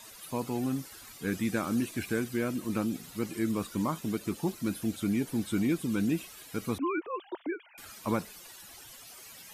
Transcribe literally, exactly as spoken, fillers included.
Anforderungen, äh, die da an mich gestellt werden, und dann wird eben was gemacht und wird geguckt, wenn es funktioniert, funktioniert es, und wenn nicht, wird was... Aber